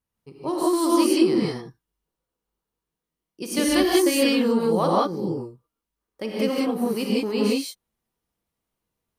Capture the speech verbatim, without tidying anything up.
Ô, Suzinha! E se eu tenho que sair do rótulo? Tem que ter um convite com isto?